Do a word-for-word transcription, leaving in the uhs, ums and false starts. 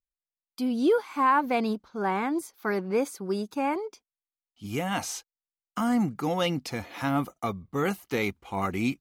Do you have any plans for this weekend? Yes, I'm going to have a birthday party